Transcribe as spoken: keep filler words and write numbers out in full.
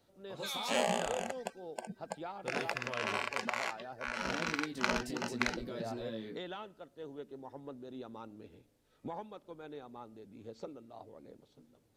अपने सालों को हथियार आया है, ऐलान करते हुए कि मोहम्मद मेरी अमान में है, मोहम्मद को मैंने अमान दे दी है सल्लल्लाहु अलैहि वसल्लम।